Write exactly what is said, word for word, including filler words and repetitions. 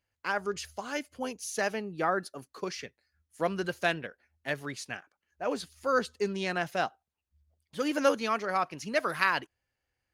averaged five point seven yards of cushion from the defender every snap. That was first in the N F L. So even though DeAndre Hopkins, he never had